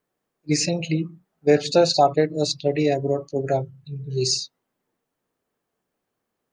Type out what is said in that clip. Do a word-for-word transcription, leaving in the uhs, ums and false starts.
Recently, Webster started a study abroad program in Greece.